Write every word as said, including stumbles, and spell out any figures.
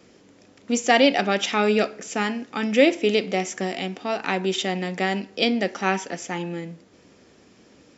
we studied about Chao Yoke San Andre Filipe Desker and Paul Abisheganaden in the class assignment